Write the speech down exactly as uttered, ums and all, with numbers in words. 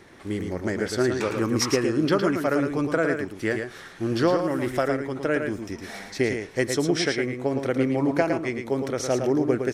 Mimmo, ormai i personaggi li ho mischiati, un giorno li farò incontrare tutti, eh? un giorno li farò incontrare tutti. Sì, Enzo Muscia che incontra Mimmo Lucano, che incontra Salvo Lupo il